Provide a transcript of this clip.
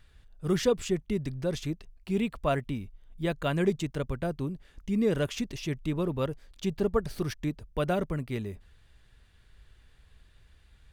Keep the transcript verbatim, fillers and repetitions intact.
ऋषभ शेट्टी दिग्दर्शित किरीक पार्टी या कानडी चित्रपटातून तिने रक्षित शेट्टीबरोबर चित्रपटसृष्टीत पदार्पण केले.